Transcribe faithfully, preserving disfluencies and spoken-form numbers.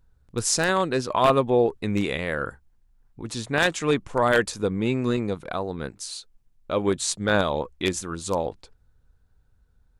The sound is audible in the air, which is naturally prior to the mingling of elements, of which smell is the result.